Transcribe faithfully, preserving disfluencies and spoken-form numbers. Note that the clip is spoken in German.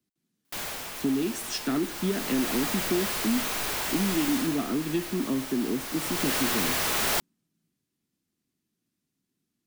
Zunächst stand hier ein Außenposten, um gegenüber Angriffen aus dem Osten sicher zu sein.